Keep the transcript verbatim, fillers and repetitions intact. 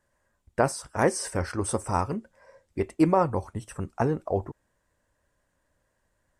Das Reißverschlussverfahren wird immer noch nicht von allen Autos